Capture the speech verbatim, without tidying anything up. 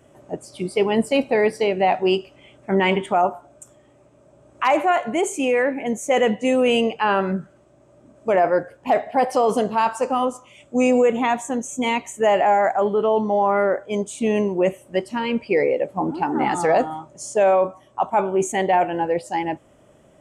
That's Tuesday, Wednesday, Thursday of that week from nine to twelve. I thought this year, instead of doing um, whatever, pretzels and popsicles, we would have some snacks that are a little more in tune with the time period of Hometown oh. Nazareth. So I'll probably send out another sign up.